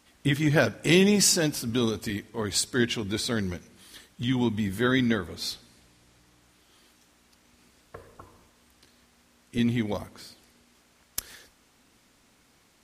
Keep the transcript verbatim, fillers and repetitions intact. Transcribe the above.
If you have any sensibility or spiritual discernment, you will be very nervous. In he walks.